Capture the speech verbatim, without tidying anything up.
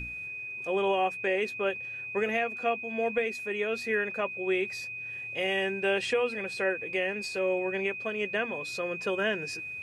a little off base, but we're going to have a couple more bass videos here in a couple weeks, and uh, shows are going to start again, so we're going to get plenty of demos. So until then, this is